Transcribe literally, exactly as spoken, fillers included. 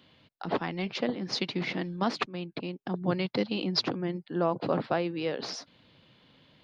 A financial institution must maintain a monetary instrument log for five years.